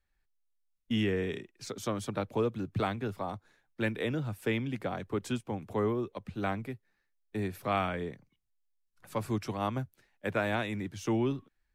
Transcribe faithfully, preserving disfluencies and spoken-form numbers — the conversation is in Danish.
i, øh, som, som der er prøvet at blive planket fra. Blandt andet har Family Guy på et tidspunkt prøvet at planke øh, fra, øh, fra Futurama, at der er en episode,